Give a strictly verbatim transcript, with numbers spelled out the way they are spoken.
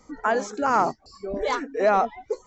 Alles klar. Ja. Ja.